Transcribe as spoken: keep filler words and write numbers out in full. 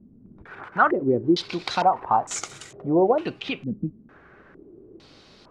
Now that we have these two cut out parts, you will want to keep the big